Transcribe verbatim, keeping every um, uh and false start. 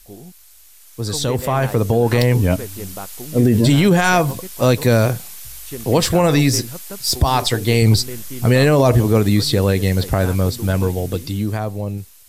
Was it SoFi for the bowl game? Yeah. Do you have like a which one of these spots or games? I mean, I know a lot of people go to the U C L A game as probably the most memorable, but do you have one